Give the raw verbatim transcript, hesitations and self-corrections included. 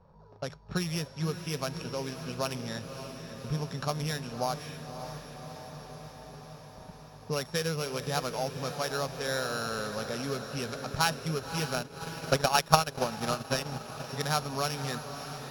like previous U F C events is always just running here. So people can come here and just watch. So like say there's like, like you have like Ultimate Fighter up there, or like a U F C, a past U F C event, like the iconic ones, you know what I'm saying? You can have them running here